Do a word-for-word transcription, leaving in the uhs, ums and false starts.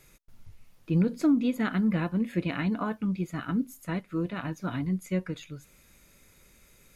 Die Nutzung dieser Angaben für die Einordnung dieser Amtszeit würde also einen Zirkelschluss.